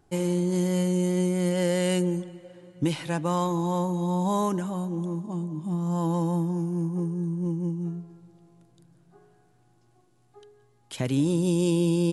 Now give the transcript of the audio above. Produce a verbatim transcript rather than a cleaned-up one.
مهربانم کریم